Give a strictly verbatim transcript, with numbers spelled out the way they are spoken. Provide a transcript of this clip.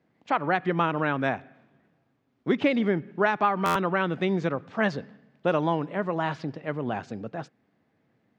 Try to wrap your mind around that. We can't even wrap our mind around the things that are present, let alone everlasting to everlasting. But that's